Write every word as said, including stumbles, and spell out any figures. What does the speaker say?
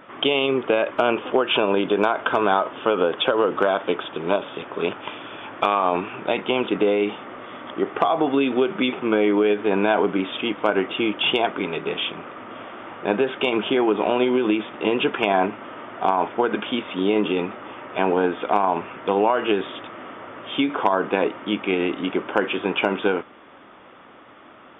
Game that unfortunately did not come out for the TurboGrafx domestically. Um, that game today you probably would be familiar with, and that would be Street Fighter two Champion Edition. Now this game here was only released in Japan uh, for the P C Engine, and was um, the largest Q card that you could you could purchase in terms of